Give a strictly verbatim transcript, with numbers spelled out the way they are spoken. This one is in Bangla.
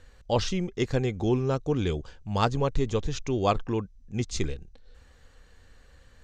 অসীম এখানে গোল না করলেও মাঝমাঠে যথেষ্ট ওয়ার্কলোড নিচ্ছিলেন